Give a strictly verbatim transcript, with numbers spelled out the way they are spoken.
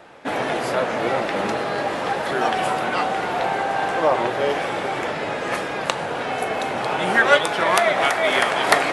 You hear Little John about the